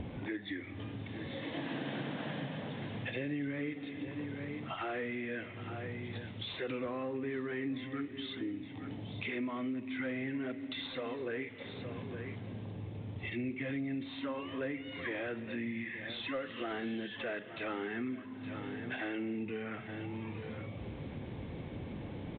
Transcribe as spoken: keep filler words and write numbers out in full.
Did you? At any rate, at any rate, I uh, I uh, settled all the arrangements and came on the train up to Salt Lake. Salt Lake. In getting in Salt Lake, we had the short line at that time, and uh, and. Uh,